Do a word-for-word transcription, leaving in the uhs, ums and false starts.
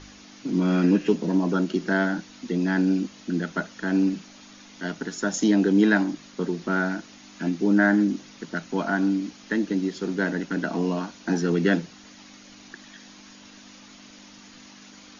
menutup Ramadan kita dengan mendapatkan uh, prestasi yang gemilang berupa ampunan, ketakwaan dan janji surga daripada Allah Azza wa Jalla.